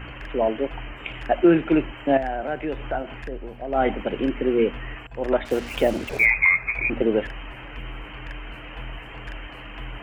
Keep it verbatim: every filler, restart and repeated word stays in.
aldık. Özgürlük radyo stansiyası alaydı bir interview uğurlaştırıp dikenimiz. Interview.